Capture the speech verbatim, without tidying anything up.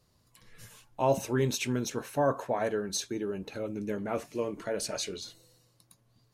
All three instruments were far quieter and sweeter in tone than their mouth-blown predecessors.